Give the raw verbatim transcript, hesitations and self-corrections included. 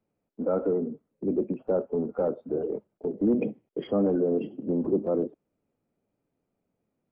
dacă e depistat un caz de COVID, persoanele din grupa